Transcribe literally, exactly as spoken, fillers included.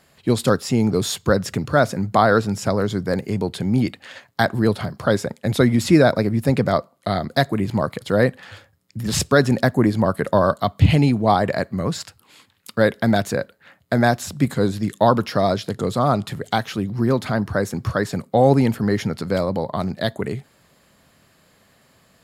you'll start seeing those spreads compress, and buyers and sellers are then able to meet at real-time pricing. And so you see that, like if you think about um, equities markets, right? The spreads in equities market are a penny wide at most, right? And that's it. And that's because the arbitrage that goes on to actually real-time price and price in all the information that's available on an equity